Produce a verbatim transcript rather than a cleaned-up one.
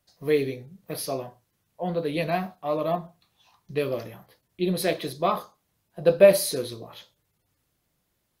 Waving. Əssalam. Onda da yenə alıram D variant. iyirmi səkkiz bax. The best sözü var.